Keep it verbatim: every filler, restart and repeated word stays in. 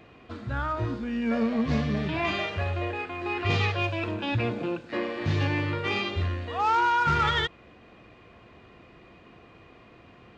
Down to you.